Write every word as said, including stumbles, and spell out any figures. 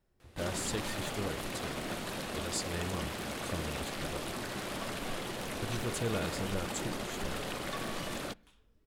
Der er seks historiefortællere, eller slammer, som man også kalder. Og de fortæller altså hver to historier.